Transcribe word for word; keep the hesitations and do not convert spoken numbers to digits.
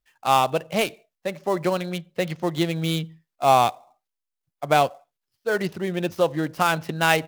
Uh, but hey, thank you for joining me. Thank you for giving me uh, about thirty-three minutes of your time tonight.